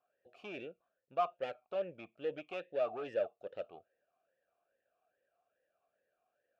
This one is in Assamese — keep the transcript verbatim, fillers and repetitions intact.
অখিল বা প্ৰাক্তন বিপ্লৱীকে কোৱাগৈ যাওক কথাটো।